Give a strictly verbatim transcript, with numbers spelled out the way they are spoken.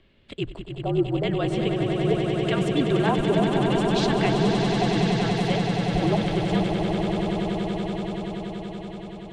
Et puis, dans le modèle loisir économique, quinze mille dollars seront investis chaque année pour l'entretien